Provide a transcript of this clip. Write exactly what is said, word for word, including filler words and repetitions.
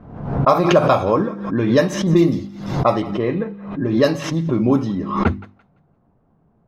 Avec la parole, le Yansi bénit ; avec elle, le Yansi peut maudire.